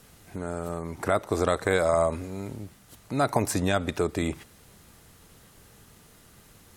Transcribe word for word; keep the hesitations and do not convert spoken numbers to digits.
krátkozraké a na konci dňa by to tí